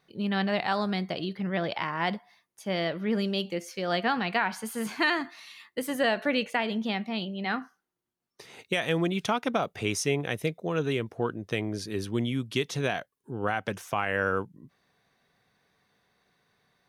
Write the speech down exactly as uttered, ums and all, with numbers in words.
you know, another element that you can really add to really make this feel like, oh my gosh, this is this is a pretty exciting campaign, you know? Yeah. And when you talk about pacing, I think one of the important things is when you get to that rapid fire